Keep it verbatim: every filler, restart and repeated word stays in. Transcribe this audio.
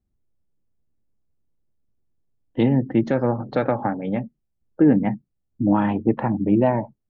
Thế thì cho tao cho tao hỏi mày nhé, tức là nhé, ngoài cái thằng đấy ra